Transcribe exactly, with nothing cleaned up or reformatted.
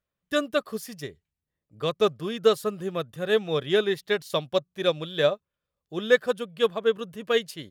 ଅତ୍ୟନ୍ତ ଖୁସି ଯେ ଗତ ଦୁଇ ଦଶନ୍ଧି ମଧ୍ୟରେ ମୋ ରିଅଲ୍ ଇଷ୍ଟେଟ୍ ସମ୍ପତ୍ତିର ମୂଲ୍ୟ ଉଲ୍ଲେଖଯୋଗ୍ୟ ଭାବେ ବୃଦ୍ଧି ପାଇଛି।